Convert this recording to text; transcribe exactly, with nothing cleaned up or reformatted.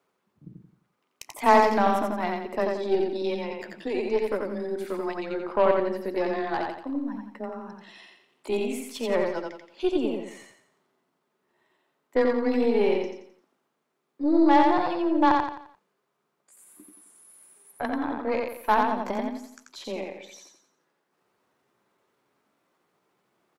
It's hard to know sometimes because you'll be in a completely different mood from when you recorded this video and you're like, oh my god, these chairs look hideous. They're really, mm, I'm not even that, I'm not a great fan of them chairs.